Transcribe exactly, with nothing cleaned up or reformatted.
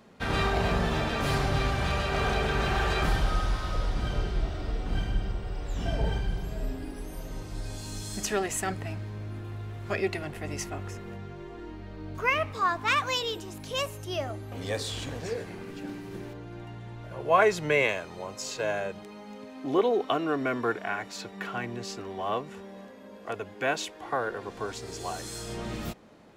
It's really something, what you're doing for these folks. Grandpa, that lady just kissed you. Yes, she did. A wise man once said, little unremembered acts of kindness and love are the best part of a person's life.